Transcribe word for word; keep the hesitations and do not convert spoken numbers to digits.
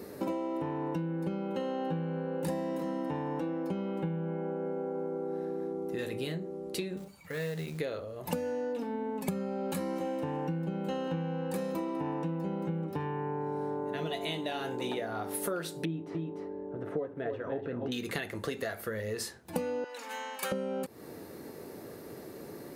Do that again. Two, ready, go. And I'm going to end on the uh, first beat of the fourth measure, fourth open measure. D, to kind of complete that phrase.